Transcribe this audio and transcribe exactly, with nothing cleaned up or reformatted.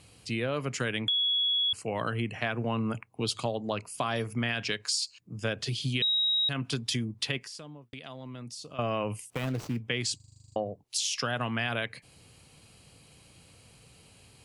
idea of a trading before. He'd had one that was called like Five Magics that he attempted to take some of the elements of fantasy baseball Stratomatic